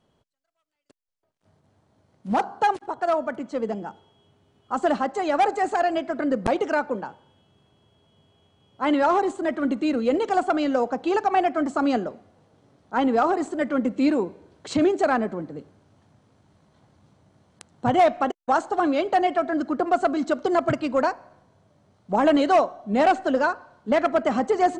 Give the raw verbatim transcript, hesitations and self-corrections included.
మొత్తం పక్కదవ పట్టించే విధంగా అసలు హత్య ఎవరు చేశారనేటటువంటి బయటకు రాకుండా ఆయన వ్యవహరిస్తున్నటువంటి తీరు, ఎన్నికల సమయంలో ఒక కీలకమైనటువంటి సమయంలో ఆయన వ్యవహరిస్తున్నటువంటి తీరు క్షమించరానటువంటిది. పదే పదే వాస్తవం ఏంటనేటటువంటి కుటుంబ సభ్యులు చెప్తున్నప్పటికీ కూడా వాళ్ళని ఏదో నేరస్తులుగా లేకపోతే హత్య చేసిన